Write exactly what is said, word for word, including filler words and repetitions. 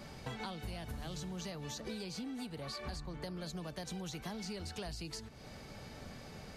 Al teatre, als museus, llegim llibres, escoltem les novetats musicals i els clàssics.